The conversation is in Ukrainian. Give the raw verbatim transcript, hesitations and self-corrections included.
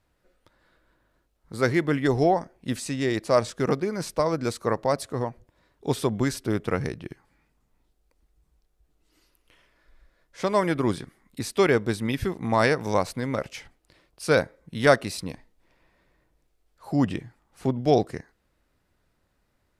Загибель його і всієї царської родини стали для Скоропадського особистою трагедією. Шановні друзі, історія без міфів має власний мерч. Це якісні худі, футболки